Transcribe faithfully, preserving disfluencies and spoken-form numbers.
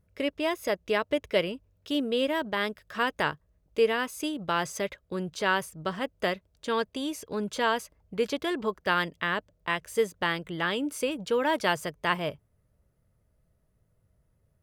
कृपया सत्यापित करें कि मेरा बैंक खाता तिरासी बासठ उनचास बहत्तर चौंतीस उनचास डिजिटल भुगतान ऐप एक्सिस बैंक लाइन से जोड़ा जा सकता है।